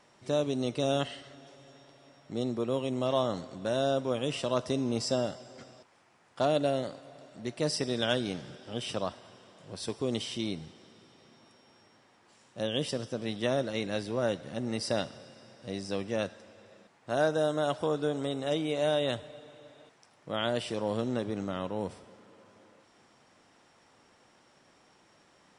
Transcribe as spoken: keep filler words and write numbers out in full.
كتاب النكاح من بلوغ المرام. باب عشرة النساء. قال بكسر العين عشرة وسكون الشين، أي عشرة الرجال أي الأزواج، النساء أي الزوجات. هذا مأخوذ من أي آية؟ وعاشروهن بالمعروف.